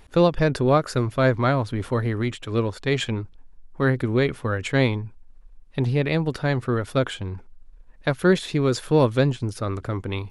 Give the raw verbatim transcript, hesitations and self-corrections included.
Philip had to walk some five miles before he reached a little station where he could wait for a train, and he had ample time for reflection. At first he was full of vengeance on the company,